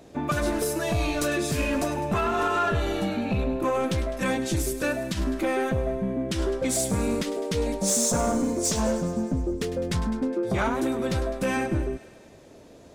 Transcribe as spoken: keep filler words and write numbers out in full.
Бачив сни, лежимо в парі, повітря чисте таке, і світить сонце. Я люблю тебе.